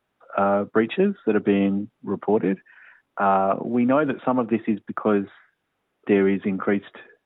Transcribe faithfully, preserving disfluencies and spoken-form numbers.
uh, breaches that are being reported. Uh, we know that some of this is because there is increased